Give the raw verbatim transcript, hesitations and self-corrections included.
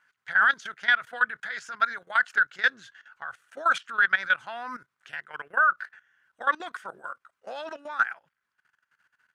Parents who can't afford to pay somebody to watch their kids are forced to remain at home, can't go to work, or look for work, all the while.